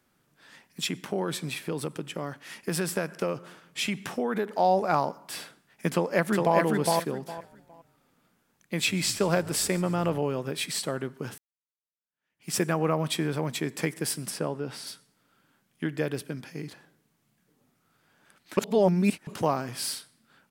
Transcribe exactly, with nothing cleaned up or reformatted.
And she pours and she fills up a jar. It says that the she poured it all out until every until bottle every was bottle, filled. Bottle, bottle. And she still had the same amount of oil that she started with. He said, now what I want you to do is I want you to take this and sell this. Your debt has been paid. Multiplies